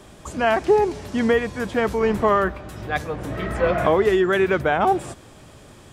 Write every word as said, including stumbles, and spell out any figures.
Snacking? You made it to the trampoline park. Snacking on some pizza. Oh yeah, you ready to bounce?